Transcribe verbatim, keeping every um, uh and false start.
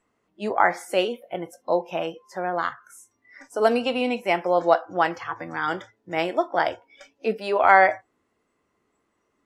You are safe and it's okay to relax. So let me give you an example of what one tapping round may look like. If you are